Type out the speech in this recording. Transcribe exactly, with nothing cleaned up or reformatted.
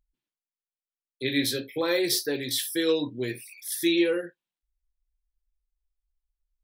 It is a place that is filled with fear.